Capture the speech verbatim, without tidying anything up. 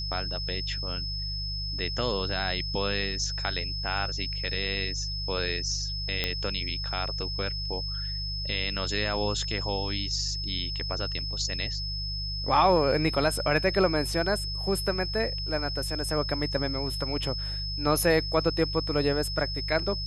espalda, pecho, de todo. O sea, ahí puedes calentar si quieres, puedes eh, tonificar tu cuerpo. Eh, no sé a vos qué hobbies y qué pasatiempos tenés. Wow, Nicolás, ahorita que lo mencionas, justamente la natación es algo que a mí también me gusta mucho. No sé cuánto tiempo tú lo lleves practicando,